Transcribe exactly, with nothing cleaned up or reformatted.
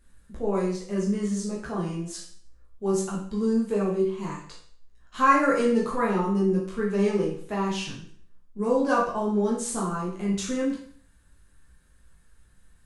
Poised as Missus McLean's was a blue velvet hat, higher in the crown than the prevailing fashion, rolled up on one side and trimmed